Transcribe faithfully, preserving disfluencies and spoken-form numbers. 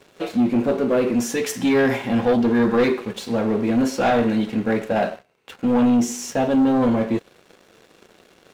you can put the bike in sixth gear and hold the rear brake, which the lever will be on this side, and then you can brake that twenty-seven mil, or might be